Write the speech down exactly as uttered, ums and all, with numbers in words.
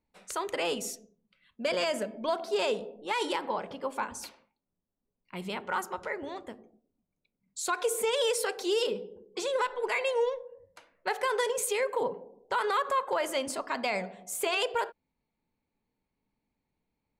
São três. Beleza, bloqueei. E aí, agora, o que que eu faço? Aí vem a próxima pergunta. Só que sem isso aqui, a gente não vai para lugar nenhum. Vai ficar andando em círculo. Então, anota uma coisa aí no seu caderno. Sem proteção.